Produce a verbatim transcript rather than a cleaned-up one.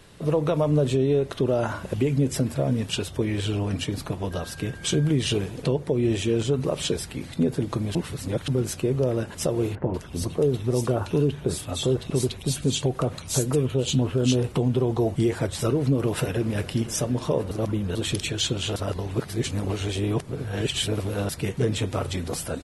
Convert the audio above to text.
Droga, mam nadzieję, która biegnie centralnie przez Pojezierze Łęczyńsko-Wodawskie, przybliży to Pojezierze dla wszystkich, nie tylko mieszkańców Lubelskiego, ale całej Polski. To jest droga turystyczna, to jest turystyczny pokaz tego, że możemy tą drogą jechać zarówno rowerem, jak i samochodem. Robimy. To się cieszę, że za nowych zjeżdżeń Łożyzieju będzie bardziej dostępny.